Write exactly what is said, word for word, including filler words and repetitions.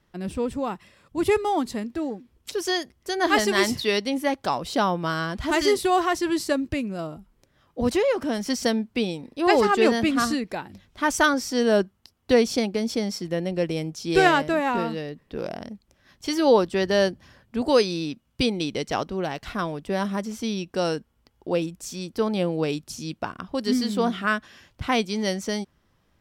的说出来，我觉得某种程度就是真的很难决定是在搞笑吗？他是还是说他是不是生病了？我觉得有可能是生病，因为我觉得 他, 他没有病识感，他丧失了对现跟现实的那个连接。对啊对啊对对对。其实我觉得如果以病理的角度来看，我觉得他就是一个危机，中年危机吧，或者是说他、嗯、他已经人生